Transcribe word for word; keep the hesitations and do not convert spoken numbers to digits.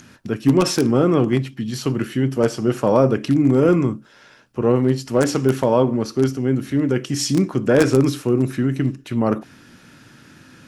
daqui uma semana alguém te pedir sobre o filme, tu vai saber falar. Daqui um ano, provavelmente tu vai saber falar algumas coisas também do filme. Daqui cinco, dez anos, se for um filme que te marcou